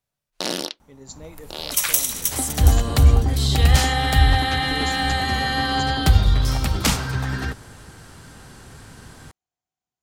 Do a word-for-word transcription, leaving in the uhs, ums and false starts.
In his native California.